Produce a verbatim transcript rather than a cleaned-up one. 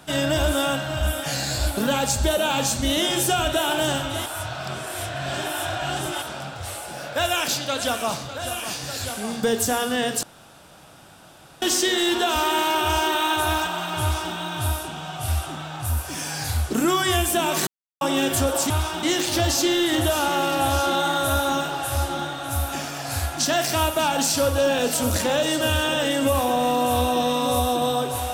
Raj beraj mi zadane ببخشید آج آقا به تنت کشیدن روی زخمای تو تیغ کشیدن چه خبر شده تو خیمه وای